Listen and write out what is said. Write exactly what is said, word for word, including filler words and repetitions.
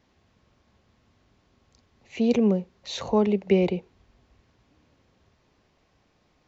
фильмы с холли бери